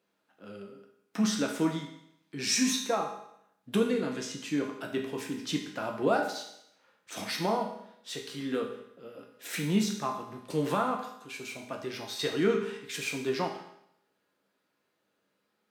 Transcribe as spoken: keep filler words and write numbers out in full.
euh, pousse la folie jusqu'à donner l'investiture à des profils type Taha Bouafs, franchement, c'est qu'ils euh, finissent par nous convaincre que ce ne sont pas des gens sérieux et que ce sont des gens